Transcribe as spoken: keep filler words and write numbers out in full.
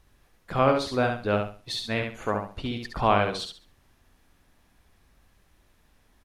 Kyles Lambda is named from Pete Kyles.